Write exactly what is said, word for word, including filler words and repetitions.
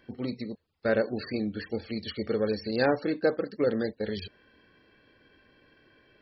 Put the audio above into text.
político para o fim dos conflitos que prevalecem em África, particularmente na região.